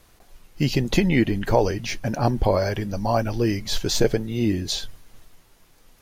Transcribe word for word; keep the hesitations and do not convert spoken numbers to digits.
He continued in college and umpired in the minor leagues for seven years.